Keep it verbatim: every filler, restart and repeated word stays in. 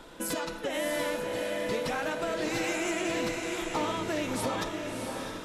something. You gotta believe all things.